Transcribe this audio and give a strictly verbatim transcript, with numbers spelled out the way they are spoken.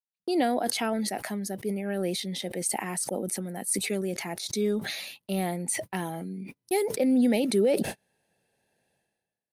you know, a challenge that comes up in your relationship is to ask, what would someone that's securely attached do? And, um, and, and you may do it.